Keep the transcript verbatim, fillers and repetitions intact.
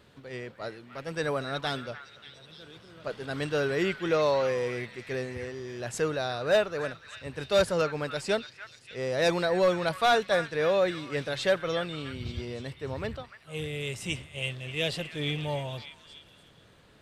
Eh, patente, bueno, no tanto. Patentamiento del vehículo, eh, que, que la cédula verde, bueno, entre toda esa documentación, eh, ¿hay alguna, ¿hubo alguna falta entre hoy, y entre ayer, perdón, y, y en este momento? Eh, sí, en el día de ayer tuvimos